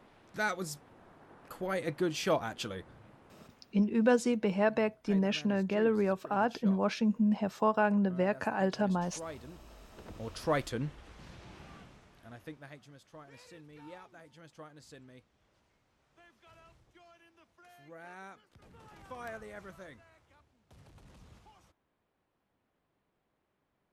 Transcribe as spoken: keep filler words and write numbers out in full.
that was quite a good shot, actually. In Übersee beherbergt die National Gallery of Art in Washington hervorragende Werke alter Meister. Or Triton. And I think the H M S Triton has seen me. Yeah, the H M S Triton has seen me. Crap. Fire the everything.